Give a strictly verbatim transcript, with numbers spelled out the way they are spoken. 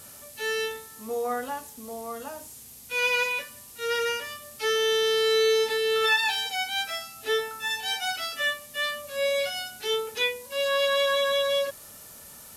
more or less, more or less.